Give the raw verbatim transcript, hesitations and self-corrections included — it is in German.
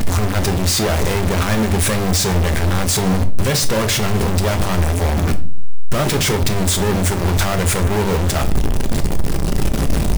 Dann hatte die C I A geheime Gefängnisse in der Kanalzone, Westdeutschland und Japan erworben. Vertical-Teams wurden für brutale Verhöre und